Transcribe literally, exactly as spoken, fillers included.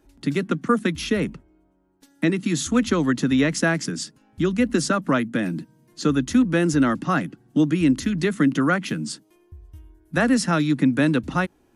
to get the perfect shape. And if you switch over to the x-axis, you'll get this upright bend, so the two bends in our pipe will be in two different directions. That is how you can bend a pipe.